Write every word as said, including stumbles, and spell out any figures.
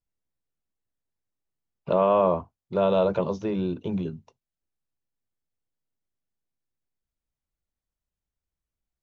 اه لا لا لا، كان قصدي الانجلند.